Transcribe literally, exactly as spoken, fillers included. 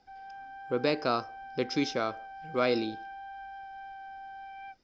Rebecca Latricia and Rylee